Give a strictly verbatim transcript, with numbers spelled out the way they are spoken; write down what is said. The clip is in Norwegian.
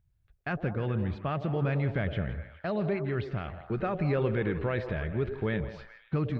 Ethical and responsible manufacturing. Elevate your style without the elevated price tag with Quince. Go to